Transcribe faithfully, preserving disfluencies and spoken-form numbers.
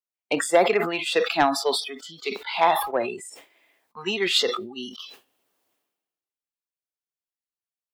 Executive Leadership Council Strategic Pathways Leadership Week